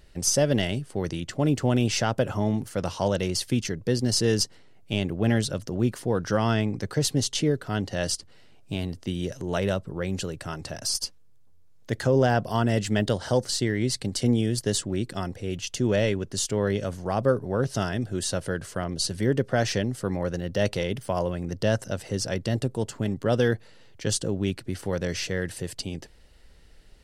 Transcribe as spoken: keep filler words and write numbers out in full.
and seven A for the twenty twenty Shop at Home for the Holidays featured businesses, and winners of the Week four drawing, the Christmas Cheer Contest, and the Light Up Rangeley Contest. The Collab On Edge Mental Health series continues this week on page two A with the story of Robert Wertheim, who suffered from severe depression for more than a decade following the death of his identical twin brother just a week before their shared fifteenth